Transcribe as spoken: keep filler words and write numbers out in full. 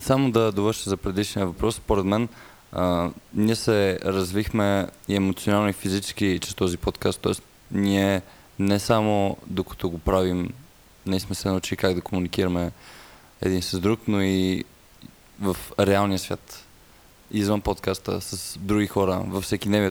Само да довърша за предишния въпрос, според мен а, ние се развихме и емоционално и физически чрез този подкаст, т.е. ние не само докато го правим, не сме се научили как да комуникираме един с друг, но и в реалния свят, извън подкаста, с други хора, във всекидневието.